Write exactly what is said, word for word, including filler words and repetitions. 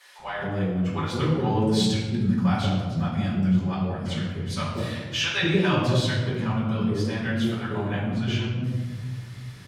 acquired language. What is the role of the student in the classroom? That's not the end. There's a lot more in the circular. So, should they be held to certain accountability standards for their own acquisition?